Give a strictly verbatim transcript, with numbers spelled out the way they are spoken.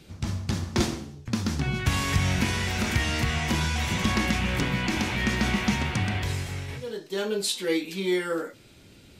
I'm going to demonstrate here